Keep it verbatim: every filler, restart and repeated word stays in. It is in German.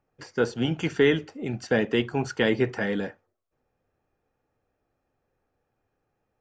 Das Winkelfeld in zwei deckungsgleiche Teile.